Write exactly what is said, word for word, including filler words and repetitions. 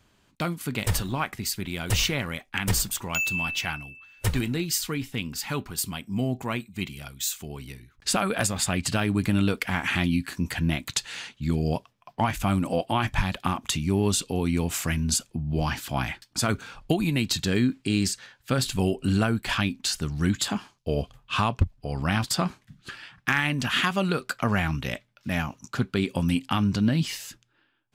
Don't forget to like this video, share it and subscribe to my channel. Doing these three things help us make more great videos for you. So as I say, today we're going to look at how you can connect your iPhone or iPad up to yours or your friend's Wi-Fi. So all you need to do is first of all locate the router or hub or router and have a look around it. Now, could be on the underneath,